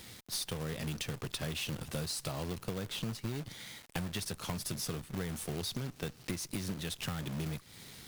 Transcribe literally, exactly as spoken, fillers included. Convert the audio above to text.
story and interpretation of those styles of collections here, and just a constant sort of reinforcement that this isn't just trying to mimic